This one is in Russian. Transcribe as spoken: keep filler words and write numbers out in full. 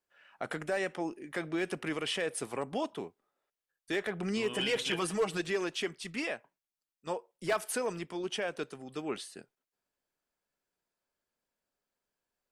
А когда я, как бы это превращается в работу, то я как бы мне ну, это легче, это... возможно, делать, чем тебе, но я в целом не получаю от этого удовольствия.